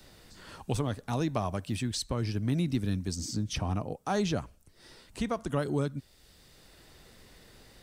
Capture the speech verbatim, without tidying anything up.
Also, like Alibaba gives you exposure to many dividend businesses in China or Asia. Keep up the great work.